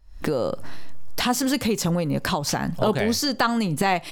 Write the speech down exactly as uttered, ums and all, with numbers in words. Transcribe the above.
个他是不是可以成为你的靠山， okay. 而不是当你在